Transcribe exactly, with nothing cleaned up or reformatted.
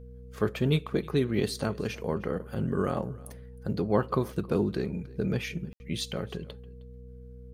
Fortuny quickly re-established order and morale, and the work of the building the mission restarted.